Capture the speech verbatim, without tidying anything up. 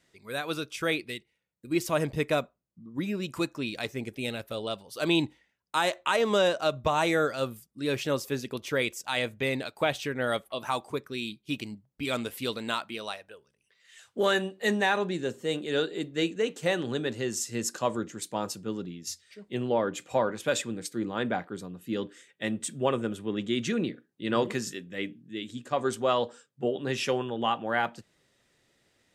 where that was a trait that, that we saw him pick up really quickly, I think, at the N F L levels. I mean, I, I am a, a buyer of Leo Chenal's physical traits. I have been a questioner of, of how quickly he can be on the field and not be a liability. Well, and, and that'll be the thing. You know, it, they they can limit his his coverage responsibilities sure. in large part, especially when there's three linebackers on the field, and one of them is Willie Gay Junior You know, because mm-hmm. they, they he covers well. Bolton has shown a lot more aptitude.